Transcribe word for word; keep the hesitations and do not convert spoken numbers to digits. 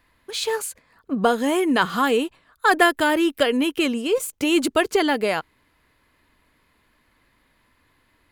وہ شخص بغیر نہائے اداکاری کرنے کے لیے اسٹیج پر چلا گیا۔